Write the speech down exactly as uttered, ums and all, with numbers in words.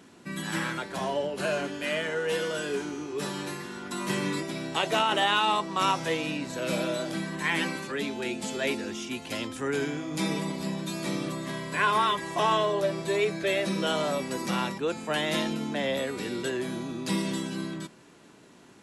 and I called her Mary Lou. I got out my visa, and three weeks later she came through. Now I'm falling deep in love with my good friend Mary Lou.